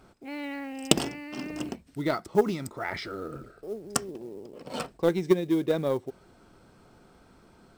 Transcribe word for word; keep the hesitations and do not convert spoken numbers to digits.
We got Podium Crasher. Clarky's going to do a demo for